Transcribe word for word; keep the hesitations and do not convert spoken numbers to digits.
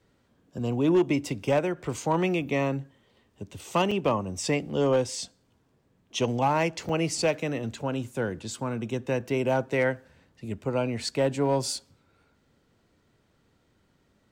And then we will be together performing again at the Funny Bone in Saint Louis, July twenty-second and twenty-third. Just wanted to get that date out there so you can put it on your schedules.